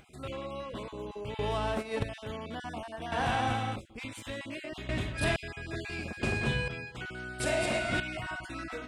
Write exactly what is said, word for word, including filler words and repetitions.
quiet all night out. He's singing, take me, take me out to the